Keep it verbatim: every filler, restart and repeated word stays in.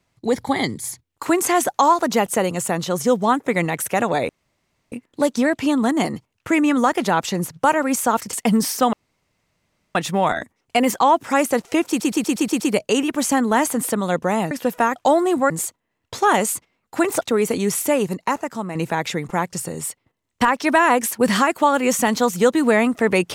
with Quince. Quince has all the jet-setting essentials you'll want for your next getaway. Like European linen, premium luggage options, buttery soft, and so much more. And is all priced at fifty to eighty percent less than similar brands. With fact, only works. Plus, Quince stories that use safe and ethical manufacturing practices. Pack your bags with high-quality essentials you'll be wearing for vacation.